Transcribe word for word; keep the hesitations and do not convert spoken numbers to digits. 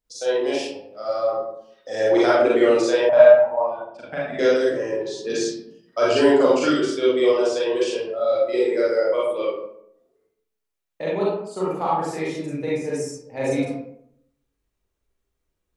same mission. Um, and we happen to be on the same path, on to path together, and it's, it's a dream come true to still be on the same mission, uh, being together at Buffalo. And what sort of conversations and things has, has he